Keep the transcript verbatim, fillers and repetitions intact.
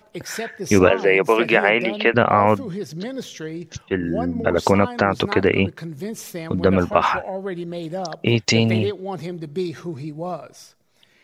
يبقى زي برج عالي كده، اقعد في البلكونة بتاعته كده ايه قدام البحر. ايه تاني؟